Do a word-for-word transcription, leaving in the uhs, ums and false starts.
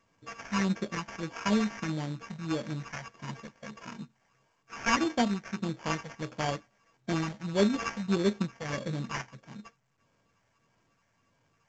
trying to actually hire someone to be your in-house contact person. How does that recruitment process look like, and what you should be looking for in an applicant?